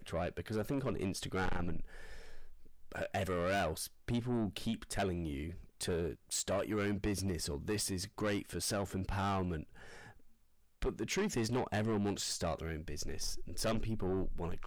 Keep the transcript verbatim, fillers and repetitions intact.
right? Because I think on Instagram and everywhere else, people keep telling you to start your own business, or this is great for self-empowerment. But the truth is, not everyone wants to start their own business, and some people want to